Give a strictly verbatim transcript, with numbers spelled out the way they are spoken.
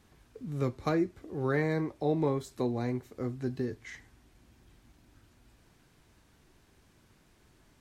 The pipe ran almost the length of the ditch.